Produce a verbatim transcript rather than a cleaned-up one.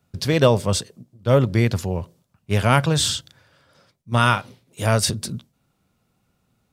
De tweede helft was duidelijk beter voor Heracles. Maar ja, het, het,